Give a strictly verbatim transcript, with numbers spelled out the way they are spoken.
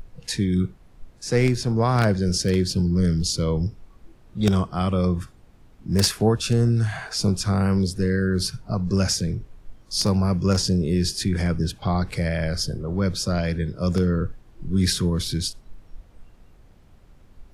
to save some lives and save some limbs. So, you know, out of misfortune, sometimes there's a blessing. So my blessing is to have this podcast and the website and other resources